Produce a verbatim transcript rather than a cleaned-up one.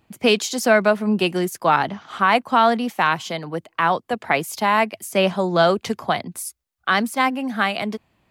It's Paige DeSorbo from Giggly Squad. High quality fashion without the price tag. Say hello to Quince. I'm snagging high-end